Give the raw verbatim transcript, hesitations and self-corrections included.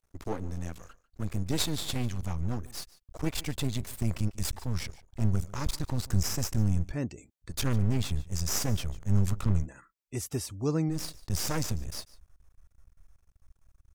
important than ever. When conditions change without notice, quick strategic thinking is crucial, and with obstacles consistently impending, determination is essential in overcoming them. It's this willingness, decisiveness,